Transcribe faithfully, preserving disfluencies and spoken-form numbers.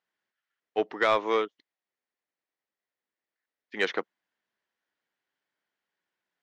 Ou pegavas. Tinhas que.